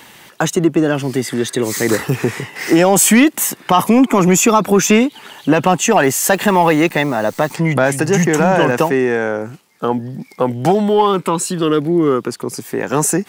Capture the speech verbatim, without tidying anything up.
Achetez des pédales argentées si vous achetez le Rockrider. Et ensuite, par contre, quand je me suis rapproché, la peinture elle est sacrément rayée quand même, elle n'a pas tenu bah, du, du que tout là, dans elle le a temps. Fait euh, un, un bon mois intensif dans la boue euh, parce qu'on s'est fait rincer.